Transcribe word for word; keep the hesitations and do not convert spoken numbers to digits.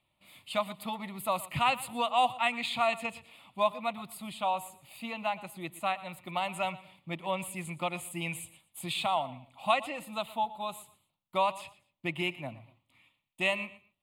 Ich hoffe, Tobi, du bist aus Karlsruhe auch eingeschaltet, wo auch immer du zuschaust. Vielen Dank, dass du dir Zeit nimmst, gemeinsam mit uns diesen Gottesdienst zu schauen. Heute ist unser Fokus Gott begegnen. Denn